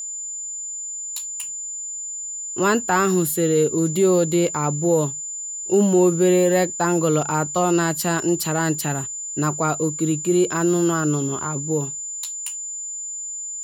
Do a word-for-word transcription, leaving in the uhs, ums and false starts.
Nwata ahụ sere ụdị ụdị abụọ ụmụ obere rektangụlụ atọ na-acha nchara nchara nakwa okirikiri anụnụ anụnụ abụọ.